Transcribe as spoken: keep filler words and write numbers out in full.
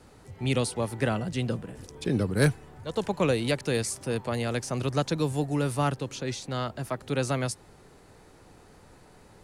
Mirosław Grala, dzień dobry. Dzień dobry. No to po kolei, jak to jest, Panie Aleksandro? Dlaczego w ogóle warto przejść na e-fakturę zamiast